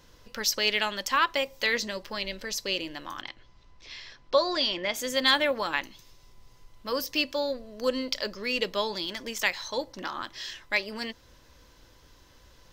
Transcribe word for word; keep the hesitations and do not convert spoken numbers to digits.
persuaded on the topic, there's no point in persuading them on it. Bullying, this is another one. Most people wouldn't agree to bullying, at least I hope not, right? You wouldn't